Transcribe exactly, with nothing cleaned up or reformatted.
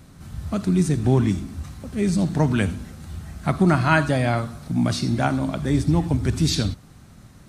Watulize boli. There is no problem. Hakuna haja ya mashindano. There is no competition.